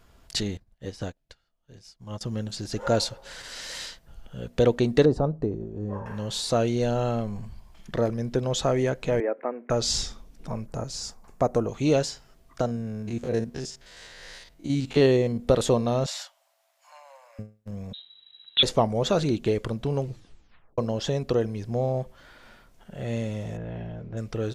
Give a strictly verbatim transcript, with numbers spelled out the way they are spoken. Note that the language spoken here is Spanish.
Sí, exacto. Es más o menos ese caso. Eh, pero qué interesante. eh, no sabía, realmente no sabía que había tantas, tantas patologías tan diferentes y que en personas pues, famosas y que de pronto uno conoce dentro del mismo, eh, dentro de